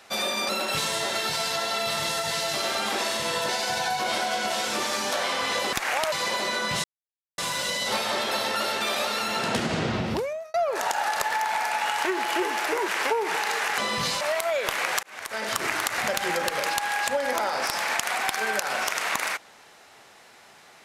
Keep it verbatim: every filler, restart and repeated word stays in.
Thank you very much. Swing house. Swing house.